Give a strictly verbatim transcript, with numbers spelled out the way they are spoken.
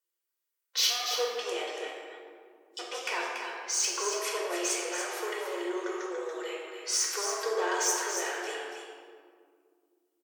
cinque P M. I pick-up si gonfiano ai semafori nel loro rumore, sfondo da astronavi.